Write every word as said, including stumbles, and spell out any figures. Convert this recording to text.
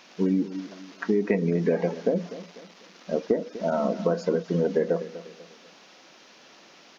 we create a new data frame, okay, uh, by selecting the data